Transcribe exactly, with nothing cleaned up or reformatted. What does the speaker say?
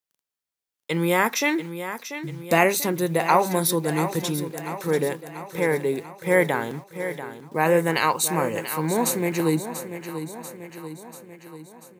In reaction, in reaction, in reaction batters attempted to outmuscle the new pitching paradi paradi paradigm, paradigm rather than outsmart it. For most major league